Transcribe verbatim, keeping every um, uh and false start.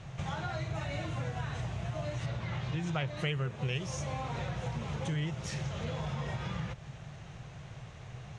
This is my favorite place to eat.